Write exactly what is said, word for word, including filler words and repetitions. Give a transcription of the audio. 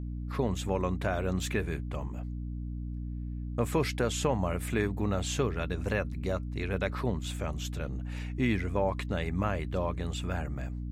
Aktionsvolontären skrev ut dem. De första sommarflugorna surrade vredgat i redaktionsfönstren, yrvakna i majdagens värme.